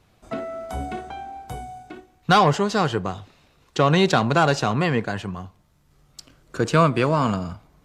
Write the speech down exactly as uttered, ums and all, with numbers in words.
拿我说笑是吧？找那些长不大的小妹妹干什么？可千万别忘了，